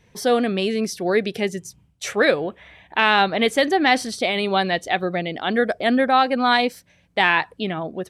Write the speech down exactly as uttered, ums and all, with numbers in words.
So an amazing story because it's true. Um, and it sends a message to anyone that's ever been an under, underdog in life that, you know, with